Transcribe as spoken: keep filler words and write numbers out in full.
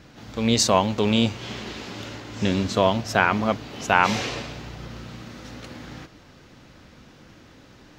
ตรงนี้สองตรงนี้หนึ่งสองสามครับสาม